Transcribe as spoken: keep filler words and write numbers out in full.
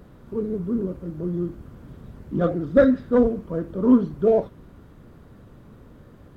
Он не было так боюсь. Як зайшов Петрусь до